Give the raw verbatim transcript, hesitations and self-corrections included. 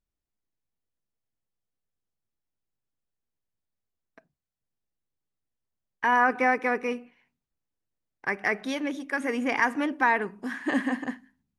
Ah, ok, ok, ok. A- Aquí en México se dice, hazme el paro.